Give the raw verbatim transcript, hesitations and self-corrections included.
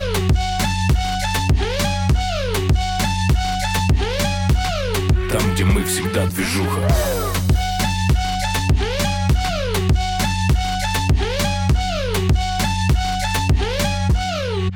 Там, где мы, всегда движуха.